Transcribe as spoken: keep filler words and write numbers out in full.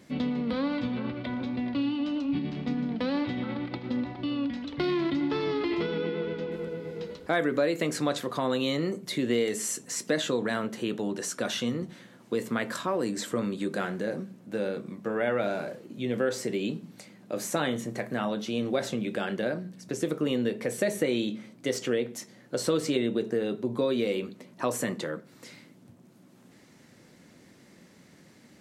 Hi, everybody. Thanks so much for calling in to this special roundtable discussion with my colleagues from Uganda, the Barera University of Science and Technology in Western Uganda, specifically in the Kasese district associated with the Bugoye Health Center.